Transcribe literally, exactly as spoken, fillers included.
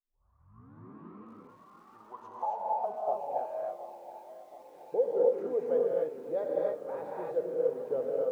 Both are true adventures, yet masters of each other.